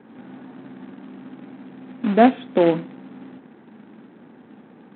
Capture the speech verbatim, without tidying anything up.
Да что?